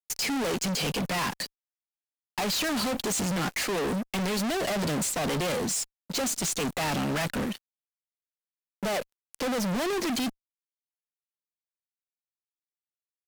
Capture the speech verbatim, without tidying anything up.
it's too late to take it back. I sure hope this is not true, and there's no evidence that it is, just to state that on record. But there was one other detail